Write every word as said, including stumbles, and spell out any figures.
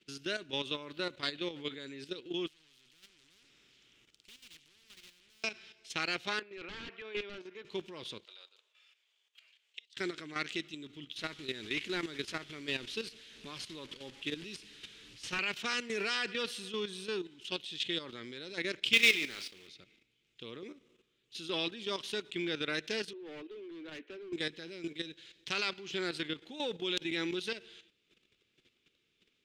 sizda bozorda paydo bo'lganingizda o'z sarafanli radio evaziga ko'proq sotiladi. Hech qanaqa marketingga pul sarflamayapsiz, reklamaga sarflamayapsiz, mahsulot olib keldingiz. Sarafanli radio siz o'zingizni sotishga yordam beradi, agar kerakli narsa bo'lsa. To'g'rimi? Siz oldingiz yoqsa kimgadir aytasiz, u oldi unga aytadi, unga aytadi, unga talab o'sha narsaga ko'p bo'ladigan bo'lsa,